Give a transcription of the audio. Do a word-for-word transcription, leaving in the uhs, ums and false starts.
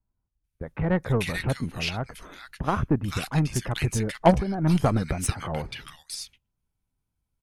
Der Karakover Schattenverlag brachte diese Einzelkapitel auch in einem Sammelband heraus.